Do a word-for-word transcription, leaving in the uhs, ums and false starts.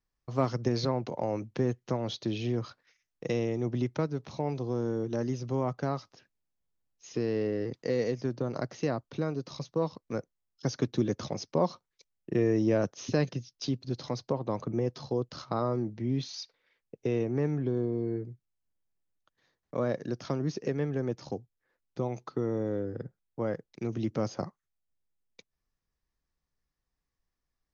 Avoir des jambes en béton, je te jure. Et n'oublie pas de prendre euh, la Lisboa Card. C'est, et elle te donne accès à plein de transports, euh, presque tous les transports. Euh, Il y a cinq types de transports, donc métro, tram, bus et même le, ouais, le tram, bus et même le métro. Donc, euh, ouais, n'oublie pas ça.